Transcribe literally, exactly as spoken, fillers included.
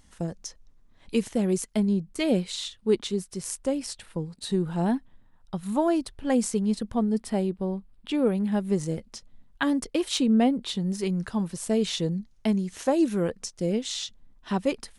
comfort. If there is any dish which is distasteful to her, avoid placing it upon the table during her visit. And if she mentions in conversation any favourite dish, have it